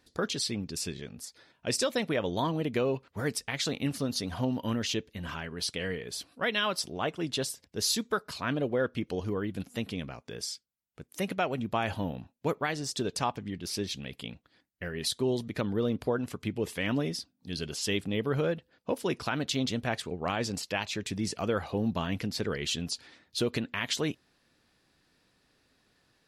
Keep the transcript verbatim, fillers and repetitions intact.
purchasing decisions. I still think we have a long way to go where it's actually influencing home ownership in high-risk areas. Right now, it's likely just the super climate-aware people who are even thinking about this. But think about when you buy a home. What rises to the top of your decision-making? Area schools become really important for people with families? Is it a safe neighborhood? Hopefully, climate change impacts will rise in stature to these other home buying considerations so it can actually